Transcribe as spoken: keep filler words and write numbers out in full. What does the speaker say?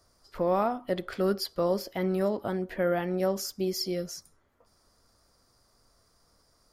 For it includes both annual and perennial species.